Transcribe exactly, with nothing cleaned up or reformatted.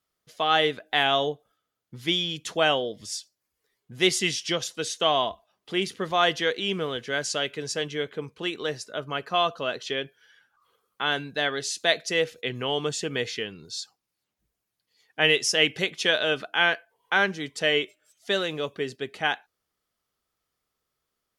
five L V twelves. This is just the start. Please provide your email address so I can send you a complete list of my car collection and their respective enormous emissions. And it's a picture of a- Andrew Tate filling up his Bacatti